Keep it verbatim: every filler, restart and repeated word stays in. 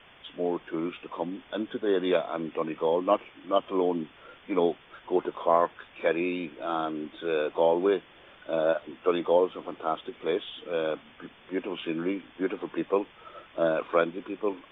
more tourists to come into the area and Donegal, not not alone, you know, go to Cork, Kerry and uh, Galway. Uh, Donegal is a fantastic place, uh, beautiful scenery, beautiful people, uh, friendly people.